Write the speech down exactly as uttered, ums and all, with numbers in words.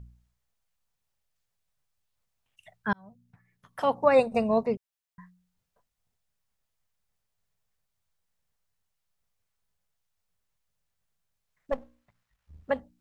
เอาเข้าวคั่วยังจะงกอีกมันมัน